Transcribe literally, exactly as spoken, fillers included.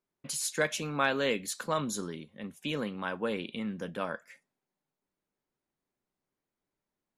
stretching my legs clumsily and feeling my way in the dark.